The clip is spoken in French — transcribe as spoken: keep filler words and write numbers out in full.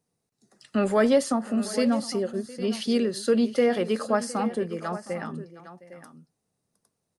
On voyait s'enfoncer dans ces rues les files solitaires et décroissantes des lanternes.